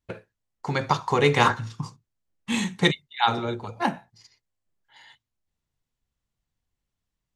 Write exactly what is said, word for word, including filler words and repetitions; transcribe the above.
come pacco regalo per inviarlo al qua- eh.